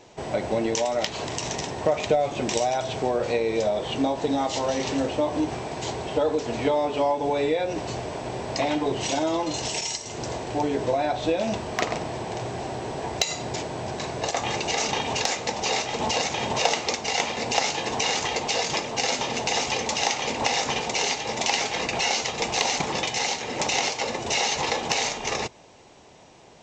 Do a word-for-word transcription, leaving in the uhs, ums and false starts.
Like when you want to crush down some glass for a uh, smelting operation or something, start with the jaws all the way in, handles down, pour your glass in.